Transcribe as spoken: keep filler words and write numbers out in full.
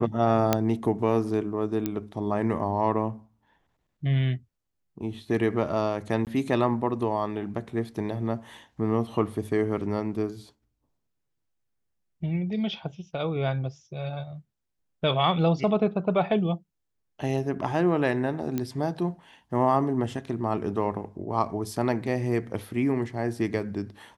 بقى نيكو باز الواد اللي مطلعينه إعارة امم يشتري بقى. كان في كلام برضو عن الباك ليفت إن احنا بندخل في ثيو هرنانديز. دي مش حاسسها قوي يعني، بس آه، لو عم... لو ظبطت هتبقى حلوة. هي هتبقى حلوة لأن أنا اللي سمعته إن هو عامل مشاكل مع الإدارة، وع- والسنة الجاية هيبقى فري ومش عايز يجدد.